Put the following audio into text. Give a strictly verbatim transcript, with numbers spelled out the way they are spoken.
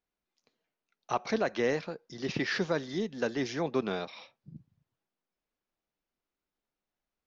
Après la guerre, il est fait chevalier de la Légion d'honneur.